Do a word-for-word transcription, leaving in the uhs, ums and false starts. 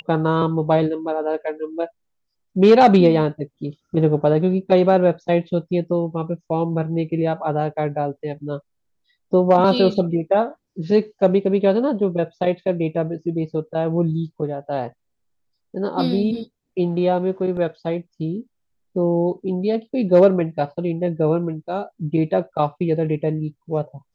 का नाम, mobile number, आधार card number, मेरा भी है हम्म। यहाँ तक कि मेरे को पता है, क्योंकि कई बार वेबसाइट्स होती है तो वहाँ पे फॉर्म भरने के लिए आप आधार कार्ड डालते हैं अपना, तो वहां जी से वो सब जी। डेटा, जैसे कभी कभी क्या होता है ना, जो वेबसाइट का डेटा बेस होता है वो लीक हो जाता है है ना। अभी हम्म हम्म। इंडिया में कोई वेबसाइट थी, तो इंडिया की कोई गवर्नमेंट का, सॉरी इंडिया गवर्नमेंट का डेटा, काफी ज्यादा डेटा लीक हुआ था।